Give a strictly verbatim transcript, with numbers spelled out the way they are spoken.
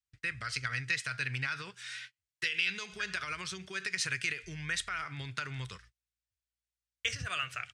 básicamente está terminado, teniendo en cuenta que hablamos de un cohete que se requiere un mes para montar un motor. Ese es el balanzar.